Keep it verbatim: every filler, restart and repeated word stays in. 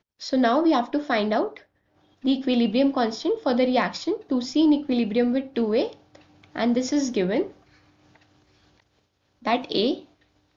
So now we have to find out the equilibrium constant for the reaction two C in equilibrium with two A, and this is given that A